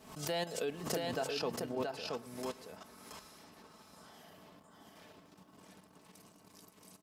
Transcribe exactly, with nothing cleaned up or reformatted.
Then a little, then dash, a little of dash of water.